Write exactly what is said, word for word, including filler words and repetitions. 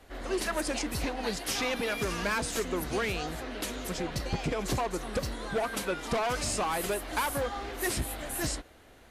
At least ever since she became women's champion after Master of the Ring, when she became part of the walk of the dark side. But after this, this